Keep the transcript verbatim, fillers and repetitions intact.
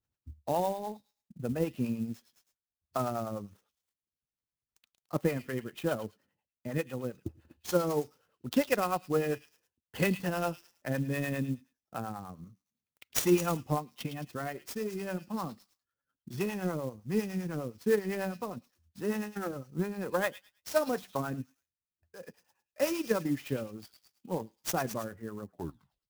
all the makings of a fan favorite show, and it delivered. So we kick it off with Penta, and then um, C M Punk chants, right? C M Punk, zero, zero, C M Punk, zero, zero, right? So much fun. A E W shows, well, sidebar here real quick.